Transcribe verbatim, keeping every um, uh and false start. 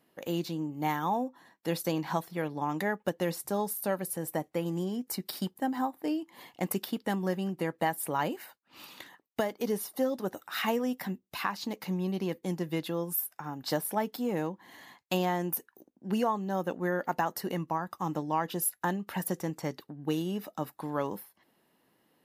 aging now, they're staying healthier longer, but there's still services that they need to keep them healthy and to keep them living their best life. But it is filled with a highly compassionate community of individuals um, just like you. And we all know that we're about to embark on the largest unprecedented wave of growth